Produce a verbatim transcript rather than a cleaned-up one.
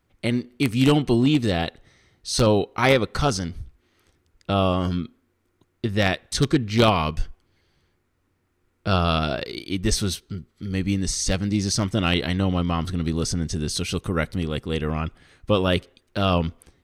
And if you don't believe that, so I have a cousin um, that took a job. Uh, it, this was maybe in the seventies or something. I, I know my mom's going to be listening to this, so she'll correct me like later on. But like, um,